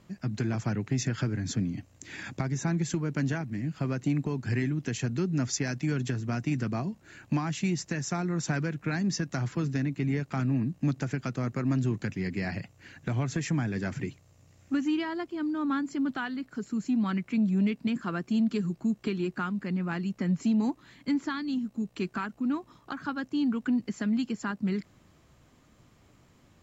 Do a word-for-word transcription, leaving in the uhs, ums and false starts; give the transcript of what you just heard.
अब्दुल्ला फारूकी से खबरें सुनिए। पाकिस्तान के सूबे पंजाब में खवातीन को घरेलू तशद्दुद, नफ्सियाती और जज्बाती दबाव, माशी इस्तेहसाल और साइबर क्राइम से तहफ़्फ़ुज़ देने के लिए कानून मुत्तफ़िक़ा तौर पर मंजूर कर लिया गया है। लाहौर से शुमाइला जाफरी। वज़ीर आला के अमन अमान से मुताल्लिक खसूसी मॉनिटरिंग यूनिट ने खवातीन के हुकूक के लिए काम करने वाली तंजीमों, इंसानी हुकूक के कारकुनों और खवातीन रुकन असम्बली के साथ मिल